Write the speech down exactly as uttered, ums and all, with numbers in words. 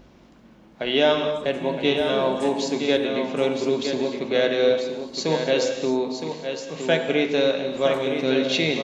A young advocate now hopes to get the different groups to work together so as to effect greater environmental change.